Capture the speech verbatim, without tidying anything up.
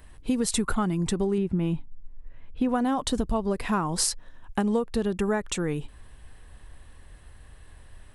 He was too cunning to believe me. He went out to the public house and looked at a directory.